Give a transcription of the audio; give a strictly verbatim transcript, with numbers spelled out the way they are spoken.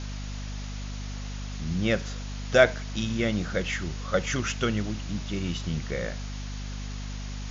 Нет, так и я не хочу. Хочу что-нибудь интересненькое.